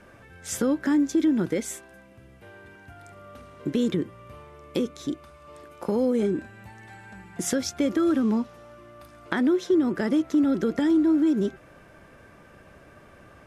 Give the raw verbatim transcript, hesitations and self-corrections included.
そう感じるのです。ビル、駅、公園、そして道路もあの日の瓦礫の土台の上に